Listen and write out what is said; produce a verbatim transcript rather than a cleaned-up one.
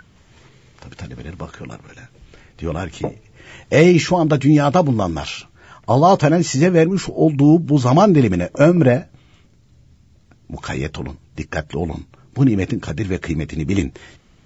Tabii talebeler bakıyorlar böyle. Diyorlar ki ey şu anda dünyada bulunanlar, Allah-u Teala'nın size vermiş olduğu bu zaman dilimine, ömre mukayyet olun, dikkatli olun. Bu nimetin kadir ve kıymetini bilin.